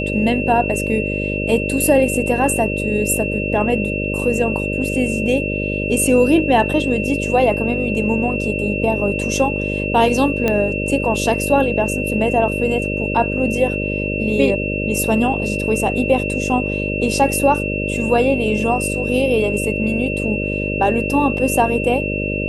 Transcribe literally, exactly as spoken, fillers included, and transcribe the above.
tout de même pas, parce que être tout seul, et cetera, ça, te, ça peut te permettre de te creuser encore plus les idées. Et c'est horrible, mais après, je me dis, tu vois, il y a quand même eu des moments qui étaient hyper euh, touchants. Par exemple, euh, tu sais, quand chaque soir, les personnes se mettent à leur fenêtre pour applaudir les, euh, les soignants, j'ai trouvé ça hyper touchant. Et chaque soir, tu voyais les gens sourire, et il y avait cette minute où bah, le temps un peu s'arrêtait.